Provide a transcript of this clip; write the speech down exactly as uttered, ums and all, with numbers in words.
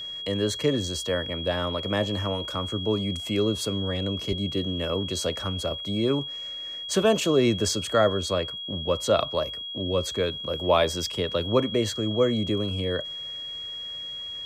And this kid is just staring him down. Like, imagine how uncomfortable you'd feel if some random kid you didn't know just, like, comes up to you. So eventually the subscriber's like, what's up? Like, what's good? Like, why is this kid? Like, what basically, what are you doing here?